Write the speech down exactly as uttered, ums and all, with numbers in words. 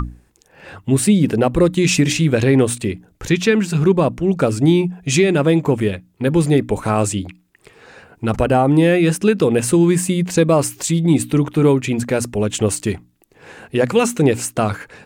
Musí jít naproti širší veřejnosti, přičemž zhruba půlka z ní žije na venkově nebo z něj pochází. Napadá mě, jestli to nesouvisí třeba s třídní strukturou čínské společnosti. Jak vlastně vztah